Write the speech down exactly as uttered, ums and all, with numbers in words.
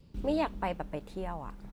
ไม่อยากไปแบบไปเที่ยวอ่ะ